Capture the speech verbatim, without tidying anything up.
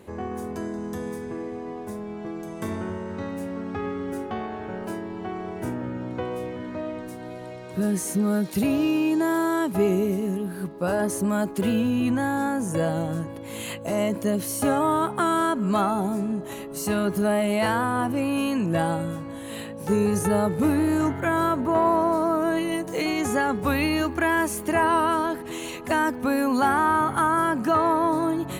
Посмотри наверх, посмотри назад. Это все обман, все твоя вина. Ты забыл про боль, ты забыл про страх, как пылал огонь